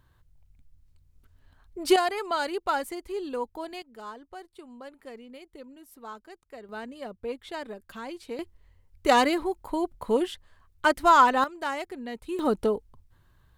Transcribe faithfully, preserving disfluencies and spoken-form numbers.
જ્યારે મારી પાસેથી લોકોને ગાલ પર ચુંબન કરીને તેમનું સ્વાગત કરવાની અપેક્ષા રખાય છે ત્યારે હું ખૂબ ખુશ અથવા આરામદાયક નથી હોતો.